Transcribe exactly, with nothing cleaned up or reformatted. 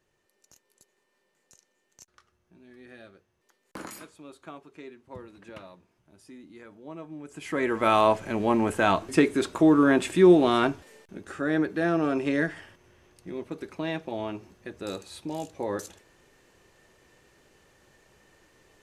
And there you have it. That's the most complicated part of the job. I see that you have one of them with the Schrader valve and one without. Take this quarter inch fuel line and cram it down on here. You want to put the clamp on at the small part